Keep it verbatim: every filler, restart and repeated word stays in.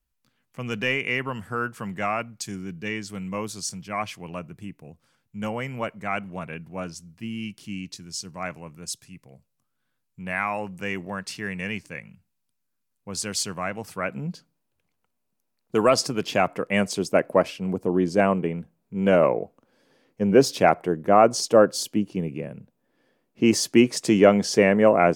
From the day Abram heard from God to the days when Moses and Joshua led the people, knowing what God wanted was the key to the survival of this people. Now they weren't hearing anything. Was their survival threatened? The rest of the chapter answers that question with a resounding no. In this chapter, God starts speaking again. He speaks to young Samuel as